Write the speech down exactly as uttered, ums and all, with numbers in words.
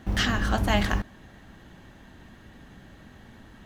ค่ะเข้าใจค่ะ